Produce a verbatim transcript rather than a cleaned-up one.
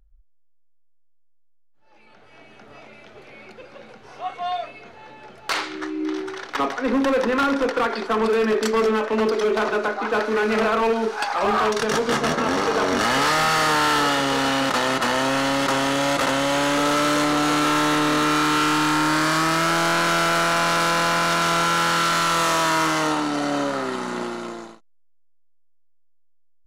Na prvý nemám sa stratiť, samozrejme, tí boli naplno, pretože žiadna taktika tu na nehrá rolu a oni tam už nebudú sa snažiť teda byť.